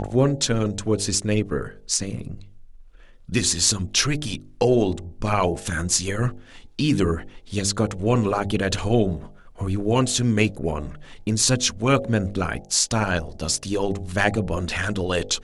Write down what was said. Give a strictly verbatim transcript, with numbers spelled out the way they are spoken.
One turned towards his neighbor, saying, "This is some tricky old bow fancier. Either he has got one like it at home, or he wants to make one. In such workmanlike style does the old vagabond handle it.